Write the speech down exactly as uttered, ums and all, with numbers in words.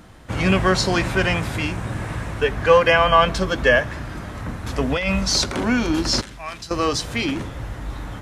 universally fitting feet that go down onto the deck. The wing screws onto those feet